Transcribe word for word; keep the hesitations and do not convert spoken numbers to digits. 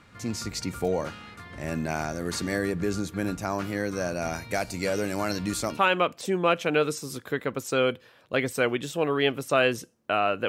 nineteen sixty-four. And uh, there were some area businessmen in town here that uh, got together and they wanted to do something. Time up too much. I know this is a quick episode. Like I said, we just want to reemphasize uh, that